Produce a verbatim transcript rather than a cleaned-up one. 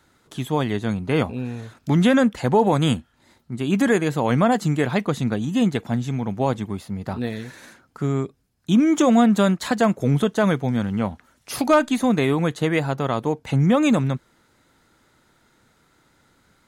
기소할 예정인데요. 음. 문제는 대법원이 이제 이들에 대해서 얼마나 징계를 할 것인가 이게 이제 관심으로 모아지고 있습니다. 네. 그 임종원 전 차장 공소장을 보면은요. 추가 기소 내용을 제외하더라도 백 명이 넘는